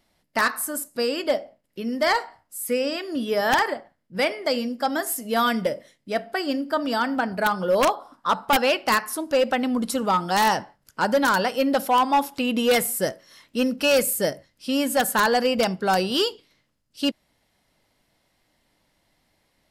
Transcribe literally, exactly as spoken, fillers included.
taxes paid in the same year when the income is earned. எப்ப income earn பண்றாங்களோ அப்பவே taxum pay பண்ணி முடிச்சிருவாங்க. அதனால in the form of T D S, in case he is a salaried employee, he